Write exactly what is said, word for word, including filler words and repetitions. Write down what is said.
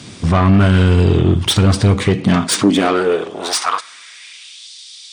czternastego kwietnia współdziale ze starostwem